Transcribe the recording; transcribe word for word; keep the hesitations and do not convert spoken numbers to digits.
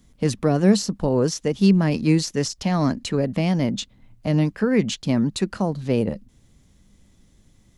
His brother supposed that he might use this talent to advantage and encouraged him to cultivate it.